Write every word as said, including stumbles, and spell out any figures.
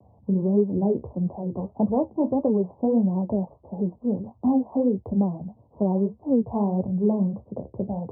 We rose late from table, and whilst my brother was showing our guest to his room, I hurried to mine, for I was very tired and longed to get to bed.